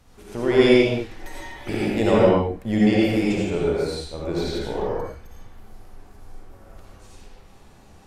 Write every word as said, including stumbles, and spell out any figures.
three, you know, unique features of this, of this Explorer.